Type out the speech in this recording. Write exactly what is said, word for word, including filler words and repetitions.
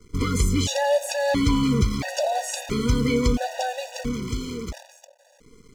Восхищается.